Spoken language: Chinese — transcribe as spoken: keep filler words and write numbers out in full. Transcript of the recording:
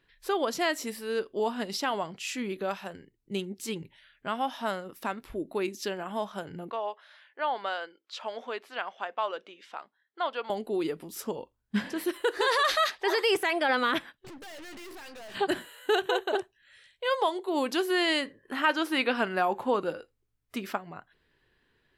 所以我现在其实我很向往去一个很宁静，然后很返璞归真，然后很能够让我们重回自然怀抱的地方。那我觉得蒙古也不错，就是这是第三个了吗？对，这是第三个。因为蒙古就是它就是一个很辽阔的地方嘛。